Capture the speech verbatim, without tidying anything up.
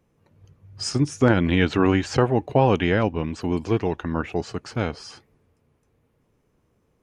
Since then he has released several quality albums with little commercial success.